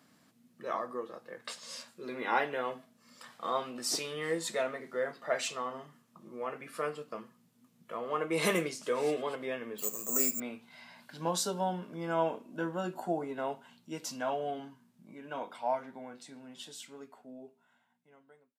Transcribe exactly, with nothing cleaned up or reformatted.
There are girls out there. Believe me, I know. Um, the seniors, you gotta make a great impression on them. You want to be friends with them. Don't want to be enemies. Don't want to be enemies with them. Believe me. Because most of them, you know, they're really cool, you know. You get to know them. You get to know what college you're going to, and it's just really cool. You know, bring them.